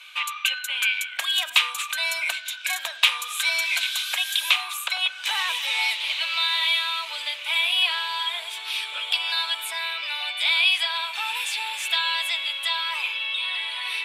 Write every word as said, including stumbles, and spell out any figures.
We a movement, never losing. Making moves, stay poppin'. Giving my all, will it pay off? Working overtime, no days off. All these stars in the dark.